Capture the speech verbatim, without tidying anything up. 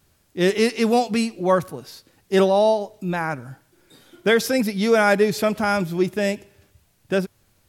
It, it, it won't be worthless. It'll all matter. There's things that you and I do sometimes we think, doesn't